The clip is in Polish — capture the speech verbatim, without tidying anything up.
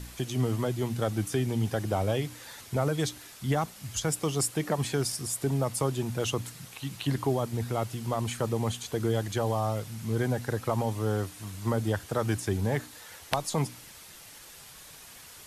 siedzimy w medium tradycyjnym i tak dalej. No ale wiesz, ja przez to, że stykam się z, z tym na co dzień też od ki- kilku ładnych lat i mam świadomość tego, jak działa rynek reklamowy w, w mediach tradycyjnych, patrząc